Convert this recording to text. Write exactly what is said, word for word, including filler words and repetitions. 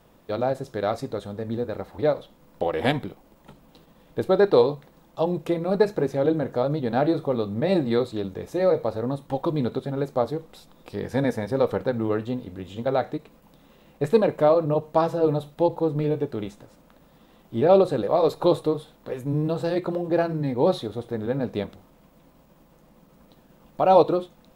a la desesperada situación de miles de refugiados, por ejemplo. Después de todo, aunque no es despreciable el mercado de millonarios con los medios y el deseo de pasar unos pocos minutos en el espacio, pues, que es en esencia la oferta de Blue Origin y Virgin Galactic, este mercado no pasa de unos pocos miles de turistas. Y dado los elevados costos, pues no se ve como un gran negocio sostenible en el tiempo. Para otros,